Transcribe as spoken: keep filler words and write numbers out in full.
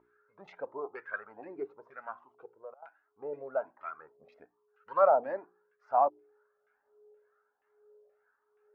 Dış kapı ve talebenin geçmesine mahsus kapılara memurlar ikame etmişti. Buna rağmen saat